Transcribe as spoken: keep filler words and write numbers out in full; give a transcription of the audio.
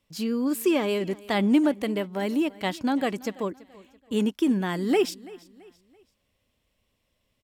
ജ്യൂസിയായ ഒരു തണ്ണിമത്തന്റെ വലിയ കഷ്ണം കടിച്ചപ്പോൾ എനിക്ക് നല്ല ഇഷ്ടമായി.